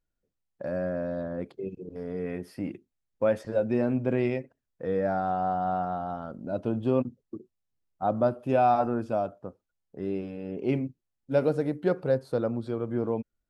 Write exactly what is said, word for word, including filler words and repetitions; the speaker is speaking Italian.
eh, che sì, può essere da De André e a l'altro giorno a Battiato, esatto. E, e la cosa che più apprezzo è la musica proprio romantica